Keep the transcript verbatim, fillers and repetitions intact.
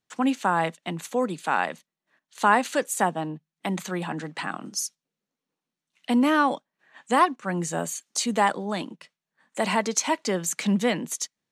twenty-five, and forty-five, five foot seven, and three hundred pounds. And now, that brings us to that link that had detectives convinced